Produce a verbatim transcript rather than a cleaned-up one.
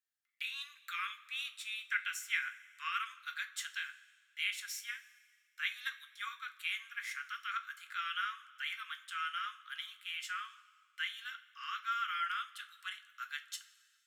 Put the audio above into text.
Dean काम्पीचीतटस्य पारम् अगच्छत्। देशस्य तैल उद्योगकेन्द्रशततः अधिकानां तैलमञ्चानाम् अनेकेषां तैल आगाराणां च उपरि अगच्छत्।